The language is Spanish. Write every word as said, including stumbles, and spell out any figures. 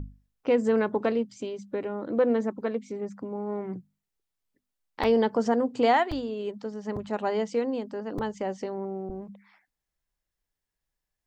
que es de un apocalipsis, pero bueno, ese apocalipsis es como hay una cosa nuclear y entonces hay mucha radiación y entonces el man se hace un,